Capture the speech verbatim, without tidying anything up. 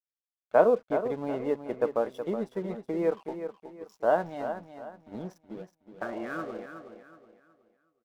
Короткие прямые ветки топорщились у них кверху, сами низкие, корявые.